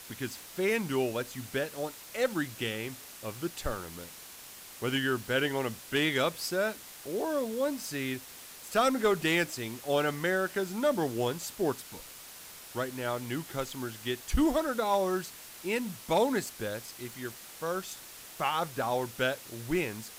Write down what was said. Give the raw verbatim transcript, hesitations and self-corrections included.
because FanDuel lets you bet on every game of the tournament. Whether you're betting on a big upset or a one seed, it's time to go dancing on America's number one sportsbook. Right now, new customers get two hundred dollars in bonus bets if your first five dollar bet wins